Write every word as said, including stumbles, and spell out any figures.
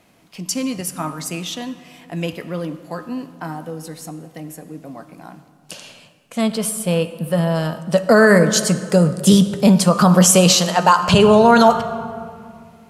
continue this conversation and make it really important, uh, those are some of the things that we've been working on. Can I just say, the, the urge to go deep into a conversation about paywall or not